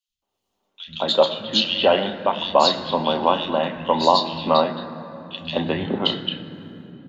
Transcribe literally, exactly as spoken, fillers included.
I got two giant dust bites on my right leg from last night, and they hurt.